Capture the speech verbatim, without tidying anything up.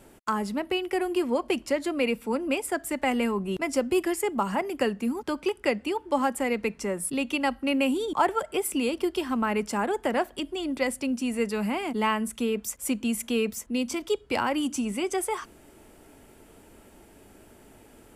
आज मैं पेंट करूंगी वो पिक्चर जो मेरे फोन में सबसे पहले होगी। मैं जब भी घर से बाहर निकलती हूँ तो क्लिक करती हूँ बहुत सारे पिक्चर्स, लेकिन अपने नहीं। और वो इसलिए क्योंकि हमारे चारों तरफ इतनी इंटरेस्टिंग चीजें जो हैं, लैंडस्केप्स, सिटीस्केप्स, नेचर की प्यारी चीजें जैसे